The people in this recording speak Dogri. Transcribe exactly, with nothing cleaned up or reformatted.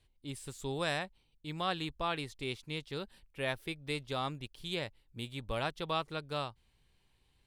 इस सोहै हिमालयी प्हाड़ी स्टेशनें च ट्रैफिक दे जाम दिक्खियै मिगी बड़ा चबात लग्गा!